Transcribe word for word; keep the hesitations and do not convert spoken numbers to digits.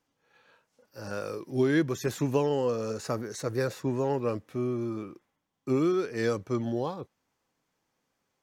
Heu, oui, bah, c'est souvent, heu, ça v ça vient souvent d'un peu eux et un peu moi.